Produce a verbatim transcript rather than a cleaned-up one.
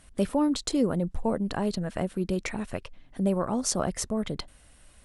They formed, too, an important item of everyday traffic, and they were also exported.